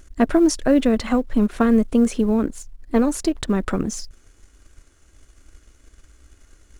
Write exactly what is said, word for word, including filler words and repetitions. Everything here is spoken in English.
I promised Ojo to help him find the things he wants, and I'll stick to my promise.